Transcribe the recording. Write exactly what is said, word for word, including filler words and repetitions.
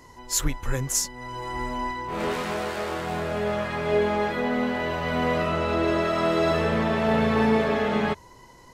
sweet prince.